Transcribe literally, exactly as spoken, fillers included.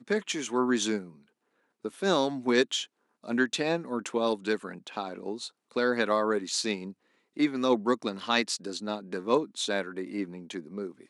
The pictures were resumed. The film, which, under ten or twelve different titles, Claire had already seen, even though Brooklyn Heights does not devote Saturday evening to the movie.